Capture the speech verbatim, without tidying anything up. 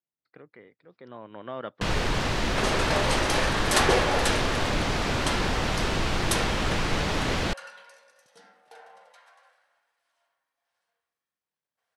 Creo que creo que no no no habrá